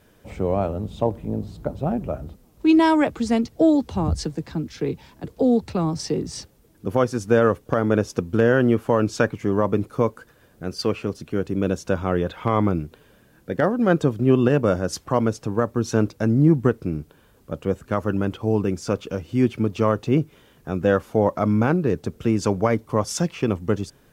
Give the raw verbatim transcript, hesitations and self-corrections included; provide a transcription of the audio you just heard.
Offshore islands sulking in the sidelines. We now represent all parts of the country and all classes. The voices there of Prime Minister Blair, new Foreign Secretary Robin Cook and Social Security Minister Harriet Harman. The government of New Labour has promised to represent a new Britain, but with government holding such a huge majority and therefore a mandate to please a wide cross-section of British,